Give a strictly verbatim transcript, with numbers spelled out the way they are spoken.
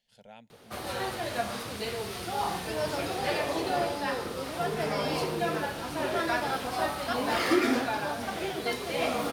geraamte.